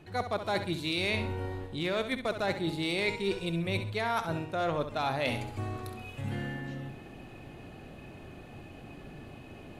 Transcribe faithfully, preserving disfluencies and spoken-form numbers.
का पता कीजिए, यह भी पता कीजिए कि इनमें क्या अंतर होता है।